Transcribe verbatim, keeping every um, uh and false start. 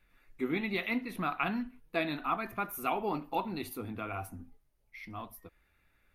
Gewöhne dir endlich mal an, deinen Arbeitsplatz sauber und ordentlich zu hinterlassen, schnauzte